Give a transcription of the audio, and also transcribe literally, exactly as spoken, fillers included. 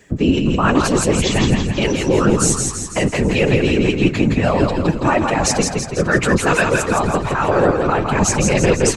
The monetization, influence, and community that you can build with podcasting. The virtual summit was called The Power of Podcasting, and it was